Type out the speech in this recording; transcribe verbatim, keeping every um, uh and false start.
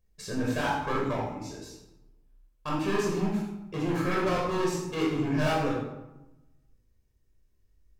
and the FAT protocol thesis. I'm curious if you've, if you've heard about this, if you have, like,